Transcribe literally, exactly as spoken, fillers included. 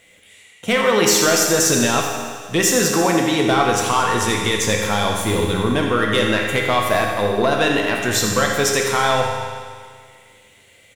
Can't really stress this enough. This is going to be about as hot as it gets at Kyle Field. And remember, again, that kickoff at eleven after some breakfast at Kyle.